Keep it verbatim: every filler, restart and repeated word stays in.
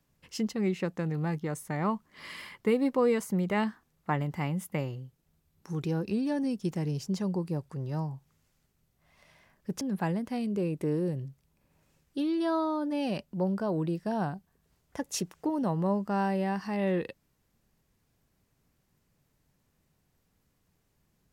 신청해 주셨던 음악이었어요. 데이비드 보이였습니다. 발렌타인스 데이. 무려 일 년을 기다린 신청곡이었군요. 그치만 발렌타인데이든 일 년에 뭔가 우리가 탁 짚고 넘어가야 할